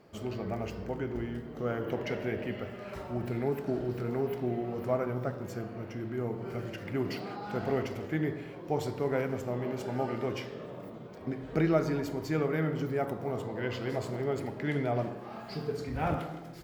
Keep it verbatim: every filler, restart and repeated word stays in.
Služila današnju pobjedu i koja je u top četiri ekipe. U trenutku, u trenutku otvaranja utakmice, znači je bio praktički ključ u toj prvoj četvrtini. Poslije toga jednostavno mi nismo mogli doći. Prilazili smo cijelo vrijeme, međutim jako puno smo grešili. Imali smo, imali smo kriminalan šuterski dan.